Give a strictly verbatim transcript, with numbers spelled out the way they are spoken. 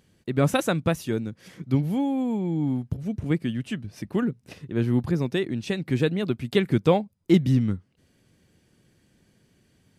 Et bien ça, ça me passionne. Donc vous, pour vous prouver que YouTube, c'est cool, et bien je vais vous présenter une chaîne que j'admire depuis quelques temps, et bim.